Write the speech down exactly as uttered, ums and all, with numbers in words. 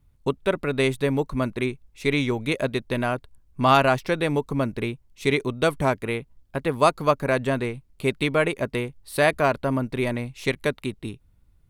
ਉੱਤਰ ਪ੍ਰਦੇਸ਼ ਦੇ ਮੁੱਖ ਮੰਤਰੀ ਸ਼੍ਰੀ ਯੋਗੀ ਅਦਿੱਤਿਆਨਾਥ, ਮਹਾਰਾਸ਼ਟਰ ਦੇ ਮੁੱਖ ਮੰਤਰੀ ਸ਼੍ਰੀ ਊਧਵ ਠਾਕਰੇ ਅਤੇ ਵੱਖ ਵੱਖ ਰਾਜਾਂ ਦੇ ਖੇਤੀਬਾੜੀ ਅਤੇ ਸਹਿਕਾਰਤਾ ਮੰਤਰੀਆਂ ਨੇ ਸ਼ਿਰਕਤ ਕੀਤੀ।